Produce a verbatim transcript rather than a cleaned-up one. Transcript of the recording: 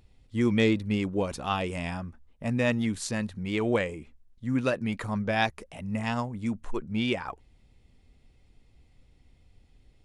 You made me what I am, and then you sent me away. You let me come back, and now you put me out.